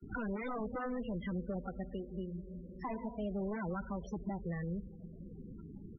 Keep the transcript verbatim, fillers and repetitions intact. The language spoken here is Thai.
ก่อนหน้าน้องเจ้าเห็นทำตัวปกติดีใครจะไปรู้ว่าเขาคิดแบบนั้น